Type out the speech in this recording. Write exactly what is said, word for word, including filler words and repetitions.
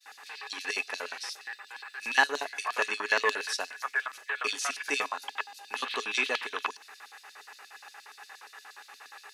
y décadas. Nada está librado al azar. El sistema no tolera que lo cueste.